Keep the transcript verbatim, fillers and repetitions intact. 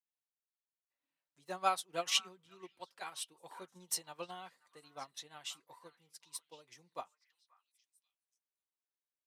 Vítám vás u dalšího dílu podcastu Ochotníci na vlnách, který vám přináší ochotnický spolek Žumpa.